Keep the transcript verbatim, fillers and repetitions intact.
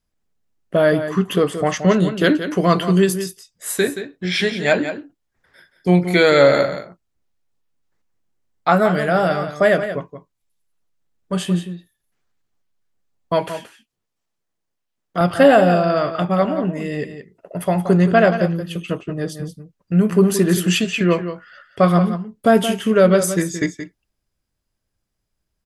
Bah écoute, euh, franchement, nickel. Pour un touriste, c'est génial. Donc, euh, ah non, mais là, incroyable, quoi. Moi, je suis. Enfin, pff. Après, euh, apparemment, on est. Enfin, on connaît pas la vraie nourriture japonaise. Nous, Nous, pour nous, c'est les sushis, tu vois. Apparemment, pas du tout là-bas, c'est c'est